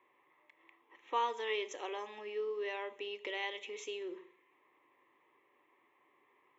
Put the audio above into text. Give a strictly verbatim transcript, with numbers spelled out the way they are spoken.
Father is alone. You will be glad to see you.